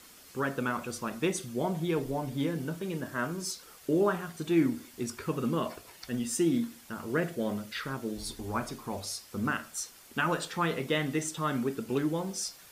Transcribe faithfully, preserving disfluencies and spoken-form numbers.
spread them out just like this. One here, one here, nothing in the hands. All I have to do is cover them up, and you see that red one travels right across the mat. Now let's try it again, this time with the blue ones.